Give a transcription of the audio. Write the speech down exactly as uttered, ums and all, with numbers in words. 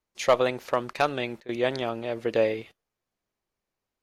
travelling from Kunming to Yuanyang every day.